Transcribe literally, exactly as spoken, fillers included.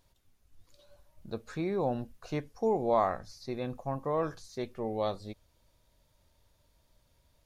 The pre-Yom Kippur War, Syrian-controlled sector was recovered.